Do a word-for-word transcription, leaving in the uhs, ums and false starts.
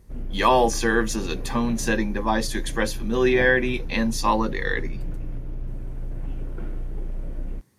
Y'all serves as a tone-setting device to express familiarity and solidarity.